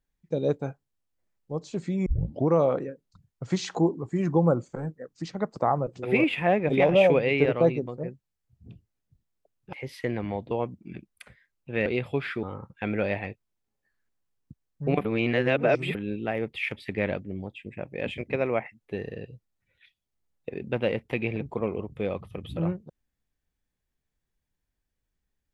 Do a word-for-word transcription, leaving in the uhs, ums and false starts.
ثلاثة. ماتش فيه كورة يعني، مفيش كو... مفيش جمل، فاهم يعني، مفيش حاجة بتتعمل اللي هو مفيش حاجة، في اللعيبة عشوائية بترتجل، رهيبة فاهم. كده. تحس إن الموضوع ب- ايه، يخشوا يعملوا أي حاجة. مم. هما ده بقى بيش بالظبط. اللعيبة بتشرب سجاير قبل الماتش مش عارف ايه، عشان كده الواحد آه، بدأ يتجه للكرة الأوروبية أكتر بصراحة. مم.